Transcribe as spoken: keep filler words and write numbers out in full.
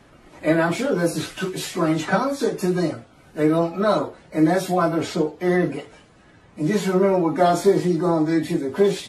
And I'm sure this is a strange concept to them. They don't know. And that's why they're so arrogant. And just remember what God says he's going to do to the Christians.